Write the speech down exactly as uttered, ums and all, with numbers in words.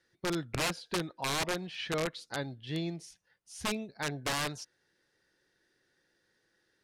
People dressed in orange shirts and jeans sing and dance